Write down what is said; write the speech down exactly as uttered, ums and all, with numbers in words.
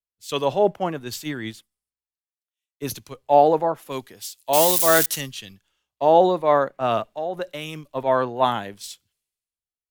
So the whole point of this series is to put all of our focus, all of our attention, all of our, uh, all the aim of our lives